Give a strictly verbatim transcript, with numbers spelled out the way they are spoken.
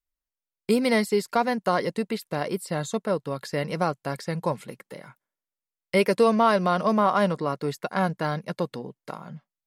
Ihminen siis kaventaa ja typistää itseään sopeutuakseen ja välttääkseen konflikteja. Eikä tuo maailmaan omaa ainutlaatuista ääntään ja totuuttaan.